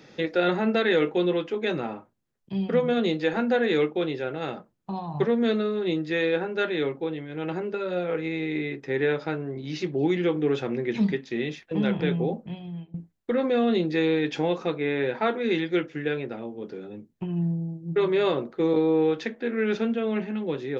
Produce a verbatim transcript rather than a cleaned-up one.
일단 한 달에 열 건으로 쪼개놔. 음, 그러면 이제 한 달에 열 건이잖아. 어, 그러면은 이제 한 달에 열 건이면은 한 달이 대략 한 이십오 일 정도로 잡는 게 음, 좋겠지. 쉬는 날 음, 빼고. 음, 그러면 이제 정확하게 하루에 읽을 분량이 나오거든. 음, 그러면 그 책들을 선정을 해놓은 거지.